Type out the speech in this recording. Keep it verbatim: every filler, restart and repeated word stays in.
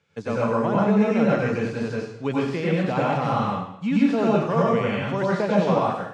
As over one million other businesses with Stamps dot com. Use code PROGRAM for a special offer.